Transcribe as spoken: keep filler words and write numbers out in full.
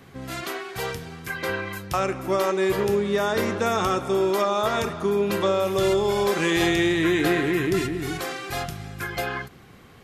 Arco, alleluia, hai dato arco un valore.